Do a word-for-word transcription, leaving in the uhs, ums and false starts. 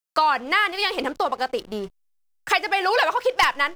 ก่อนหน้านี้ก็ยังเห็นทำตัวปกติดีใครจะไปรู้เลยว่าเขาคิดแบบนั้น